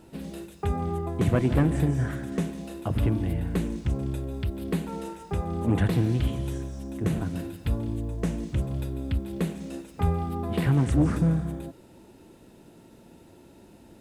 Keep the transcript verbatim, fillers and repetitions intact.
Ich war die ganze Nacht auf dem Meer und hatte nichts gefangen. Ich kam ans Ufer